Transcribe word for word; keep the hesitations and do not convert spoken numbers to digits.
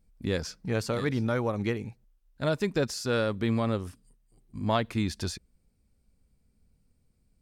Yes. You know, so yes. I already know what I'm getting. And I think that's uh, been one of my keys to